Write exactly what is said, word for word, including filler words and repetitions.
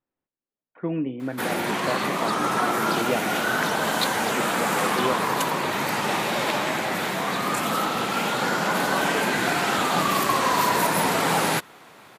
พรุ่งนี้มันวันหยุดราชการคุณหรือยังหยุดยาวด้วย